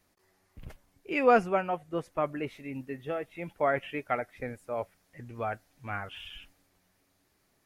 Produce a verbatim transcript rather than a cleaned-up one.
He was one of those published in the Joachim Poetry collections of Edvard Munch.